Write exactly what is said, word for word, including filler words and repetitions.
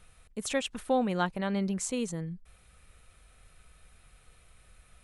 It stretched before me like an unending season.